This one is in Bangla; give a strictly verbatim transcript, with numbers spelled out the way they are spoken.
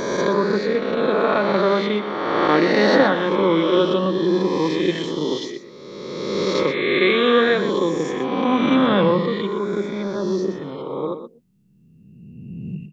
চেষ্টা করতেছি তার পাশাপাশি বাড়িতে এসে আমি আসলে ওইগুলোর জন্য কিছু কিছু প্রস্তুতি শুরু করছি। এইভাবে আমি চলতেছি, কি মনে হয় বলতো, কি করতেছি না বুঝতেছি না।